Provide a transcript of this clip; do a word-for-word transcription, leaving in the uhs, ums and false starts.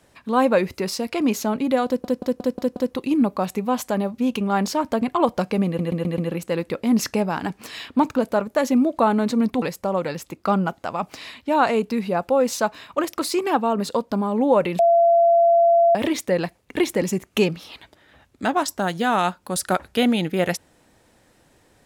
Laivayhtiössä ja Kemissä on idea otettu innokkaasti vastaan ja Viking Line saattaakin aloittaa Kemin risteilyt jo ensi keväänä. Matkalle tarvittaisiin mukaan noin semmoinen tuulista taloudellisesti kannattava. Ja ei tyhjää poissa. Olisitko sinä valmis ottamaan luodin risteillä, risteillisit Kemiin? Mä vastaan jaa, koska Kemin vierestä